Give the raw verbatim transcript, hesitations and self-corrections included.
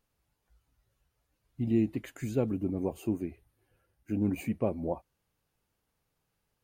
Il est excusable de m'avoir sauvé, je ne le suis pas, moi.